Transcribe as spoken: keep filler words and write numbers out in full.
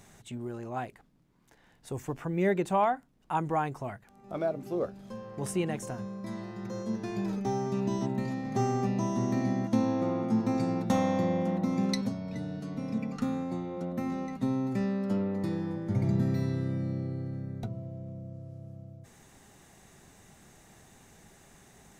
that you really like. So for Premier Guitar, I'm Brian Clark. I'm Adam Fleur. We'll see you next time.